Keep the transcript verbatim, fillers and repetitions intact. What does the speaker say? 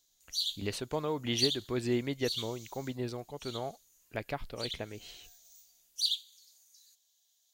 Il est cependant obligé de poser immédiatement une combinaison contenant la carte réclamée.